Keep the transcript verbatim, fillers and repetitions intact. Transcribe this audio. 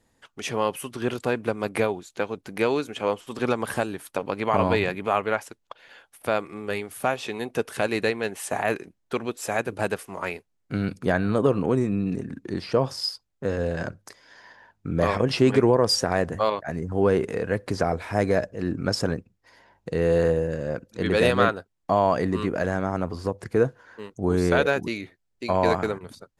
مش هبقى مبسوط غير طيب لما اتجوز، تاخد تتجوز مش هبقى مبسوط غير لما اخلف، طب اجيب عربيه، اه. اجيب العربيه احسن. فما ينفعش ان انت تخلي دايما السعاده، تربط السعاده بهدف معين. مم. يعني نقدر نقول ان ال- الشخص آه ما اه يحاولش يجري ورا السعادة، اه يعني هو يركز على الحاجة ال- مثلا آه اللي بيبقى ليها تعمل. معنى. اه اللي مم. بيبقى لها معنى بالظبط كده. مم. و والسعاده و- هتيجي، تيجي كده كده اه من نفسها.